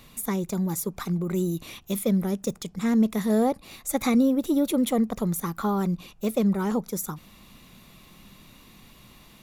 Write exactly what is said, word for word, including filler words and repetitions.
ไซจังหวัดสุพรรณบุรี เอฟ เอ็ม หนึ่งร้อยเจ็ดจุดห้า เมกะเฮิรตซ์สถานีวิทยุชุมชนปฐมสาคร เอฟ เอ็ม หนึ่งร้อยหกจุดสอง